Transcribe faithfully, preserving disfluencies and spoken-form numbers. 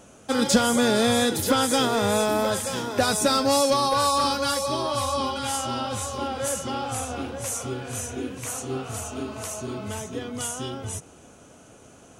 پرچمت فقط دستم و وا نکن مگه من